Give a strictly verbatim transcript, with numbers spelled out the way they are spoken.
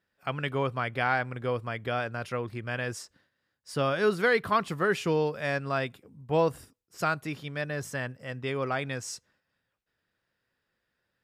I'm going to go with my guy. I'm going to go with my gut, and that's Raul Jimenez. So it was very controversial, and like both Santi Jimenez and, and Diego Lainez